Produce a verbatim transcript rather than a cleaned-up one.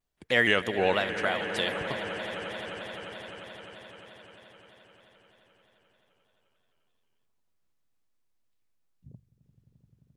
area of the world I haven't traveled to.